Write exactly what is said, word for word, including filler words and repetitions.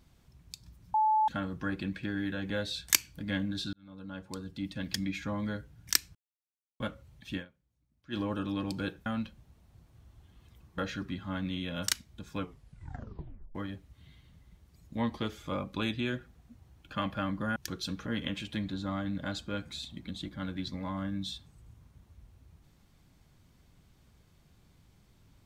Kind of a break-in period, I guess. Again, this is another knife where the D ten can be stronger. But if you preload it a little bit, around pressure behind the uh, the flip for you. Wharncliffe uh, blade here, compound ground. Put some pretty interesting design aspects. You can see kind of these lines.